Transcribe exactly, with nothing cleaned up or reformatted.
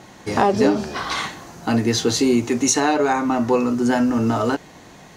हजुर अनि त्यसपछि त्यति साह्रो आमा बोल्न त जान्नुहुन्न होला